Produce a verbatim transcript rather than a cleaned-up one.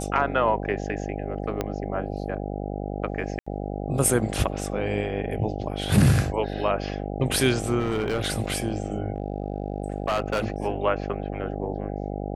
Ah não, ok, sei sim, agora estou a ver umas imagens já. Ok, sim. Mas é muito fácil, é, é bolo de bolacha. Bolo de bolacha. Não precisas de. Eu acho que não precisas de. Pá, tu achas que bolo de bolacha é um dos melhores bolos, não é?